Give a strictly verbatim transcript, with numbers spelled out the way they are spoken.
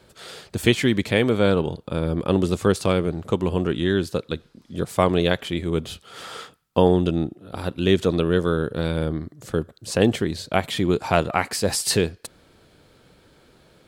the fishery became available, um, and it was the first time in a couple of hundred years that like your family actually who had owned and had lived on the river um, for centuries actually had access to